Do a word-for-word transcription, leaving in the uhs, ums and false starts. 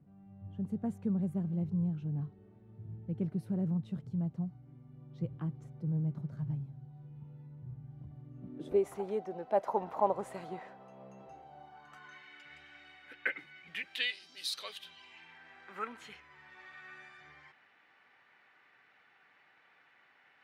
Je ne sais pas ce que me réserve l'avenir, Jonah. Mais quelle que soit l'aventure qui m'attend, j'ai hâte de me mettre au travail. Je vais essayer de ne pas trop me prendre au sérieux. Du thé, Miss Croft? Volontiers.